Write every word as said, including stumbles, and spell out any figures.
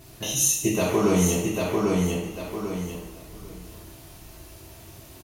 Est à Bologne, est à Bologne, est à Bologne.